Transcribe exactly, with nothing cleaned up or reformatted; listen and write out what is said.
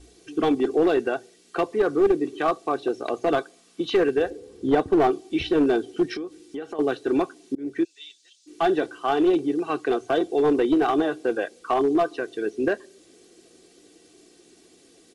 oluşturan bir olayda kapıya böyle bir kağıt parçası asarak içeride yapılan, işlenilen suçu yasallaştırmak mümkün değildir. Ancak haneye girme hakkına sahip olan da yine anayasa ve kanunlar çerçevesinde